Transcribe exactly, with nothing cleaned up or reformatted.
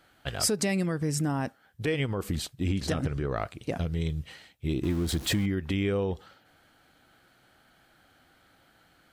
So Daniel Murphy's not. Daniel Murphy's he's done. Not going to be a Rocky. Yeah. I mean, it, it was a two year deal.